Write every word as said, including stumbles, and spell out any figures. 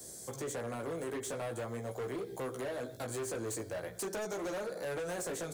ಮೂರ್ತಿ ಶರಣರು ನಿರೀಕ್ಷಣಾ ಜಾಮೀನು ಕೋರಿ ಕೋರ್ಟ್ಗೆ ಅರ್ಜಿ ಸಲ್ಲಿಸಿದ್ದಾರೆ. ಚಿತ್ರದುರ್ಗದ ಎರಡನೇ ಸೆಷನ್ಸ್